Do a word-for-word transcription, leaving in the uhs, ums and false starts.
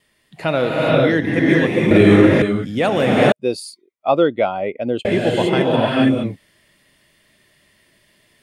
kind of weird hippie looking dude yelling at this other guy, and there's people behind them behind them